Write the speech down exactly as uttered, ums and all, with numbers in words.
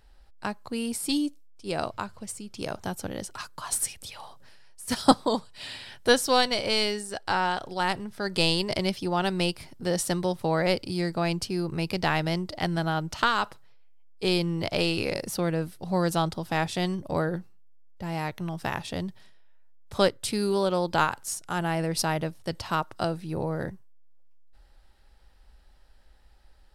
Acquisitio. Acquisitio. That's what it is. Acquisitio. So this one is uh, Latin for gain. And if you want to make the symbol for it, you're going to make a diamond. And then on top, in a sort of horizontal fashion or diagonal fashion, put two little dots on either side of the top of your